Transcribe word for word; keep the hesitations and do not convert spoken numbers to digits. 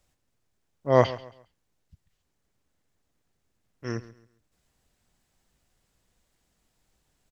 اه. مم.